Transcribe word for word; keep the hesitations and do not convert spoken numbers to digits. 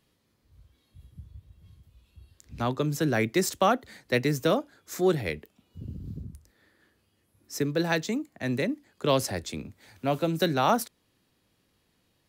Now comes the lightest part, that is the forehead. Simple hatching and then cross hatching. Now comes the last